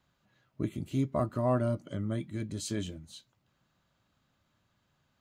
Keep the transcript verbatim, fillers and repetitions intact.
we can keep our guard up and make good decisions.